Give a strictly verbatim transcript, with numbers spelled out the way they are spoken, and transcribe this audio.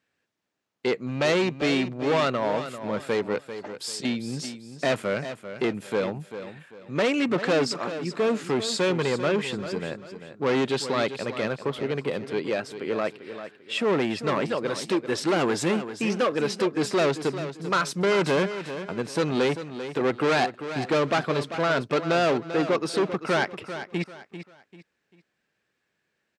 It may it be may one, be of, one my of favorite, my favorite scenes, scenes ever, ever in film, film. mainly because, mainly because you go through you go so many emotions, so many emotions in, it, in it, where you're just where like, you're just and again, like, of course, we're going to get into it, yes, but you're like, surely he's not, he's not going to stoop this low, is he? He's not going to stoop this low as to mass murder, and then suddenly, the regret, he's going back on his plan, but no, they've got the super crack. He's